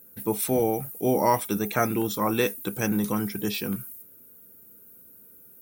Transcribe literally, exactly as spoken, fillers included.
before or after the candles are lit depending on tradition.